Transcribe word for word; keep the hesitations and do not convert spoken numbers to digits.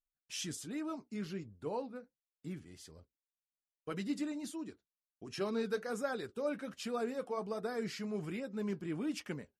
счастливым и жить долго и весело. Победителей не судят. Ученые доказали, только к человеку, обладающему вредными привычками,